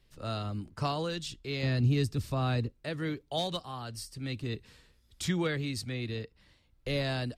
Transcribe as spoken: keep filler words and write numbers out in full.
um, college, and he has defied every all the odds to make it to where he's made it. And